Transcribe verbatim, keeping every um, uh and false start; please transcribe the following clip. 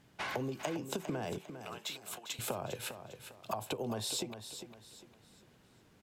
On the eighth of May, nineteen forty-five, after almost six...